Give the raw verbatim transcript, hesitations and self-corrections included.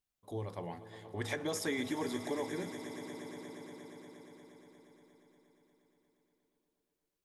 كوره طبعا. وبتحب اصلا يوتيوبرز الكوره وكده؟